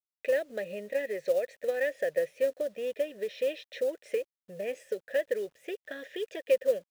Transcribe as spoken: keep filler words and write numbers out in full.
Club Mahindra resorts द्वारा सदस्यों को दी गई विशेष छूट से मैं सुखद रूप से काफी चकित हूँ।